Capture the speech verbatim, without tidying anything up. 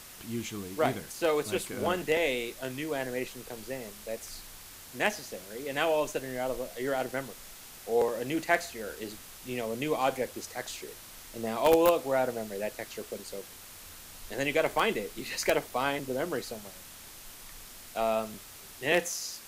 usually right. either. So it's like, just uh, one day a new animation comes in that's necessary, and now all of a sudden you're out of you're out of memory, or a new texture is you know a new object is textured, and now oh look we're out of memory, that texture put us over, and then you got to find it. You just got to find the memory somewhere. Um, and it's